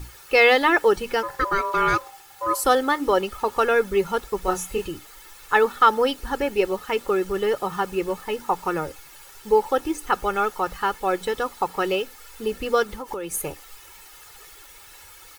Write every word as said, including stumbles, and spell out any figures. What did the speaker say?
কেৰালাৰ অধিকাংশ বন্দৰত মুছলমান বণিকসকলৰ বৃহৎ উপস্থিতি আৰু সাময়িকভাৱে ব্যৱসায় কৰিবলৈ অহা ব্যৱসায়ীসকলৰ বসতি স্থাপনৰ কথা পৰ্যটকসকলে লিপিবদ্ধ কৰিছে।